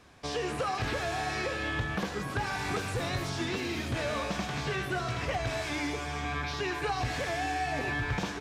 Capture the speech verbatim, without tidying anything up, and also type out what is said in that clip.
She's okay, 'cause I pretend she's ill. She's okay, she's okay.